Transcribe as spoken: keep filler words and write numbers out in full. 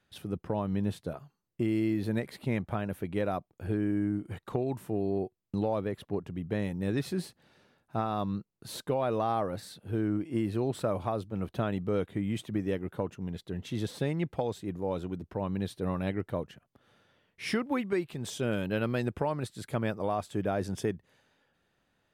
for the Prime Minister is an ex-campaigner for GetUp who called for live export to be banned. Now, this is um, Sky Laris, who is also husband of Tony Burke, who used to be the Agricultural Minister, and she's a senior policy advisor with the Prime Minister on agriculture. Should we be concerned? And I mean, the Prime Minister's come out the last two days and said